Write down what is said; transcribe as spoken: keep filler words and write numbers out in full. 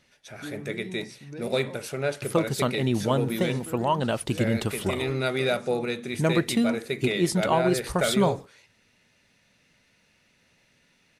O sea, gente que te... Luego hay personas que focus on any one thing for long enough to get into flow. Number two, it isn't always personal.